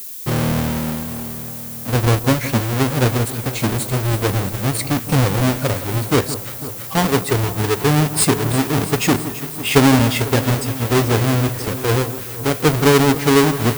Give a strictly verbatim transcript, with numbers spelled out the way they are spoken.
Доброго радиослушателей Ивановский и новый радиоизвест. А в цьому бюлетені сьогодні почув, що не менше п'ятнадцять людей загинули десятого та озброєний чоловік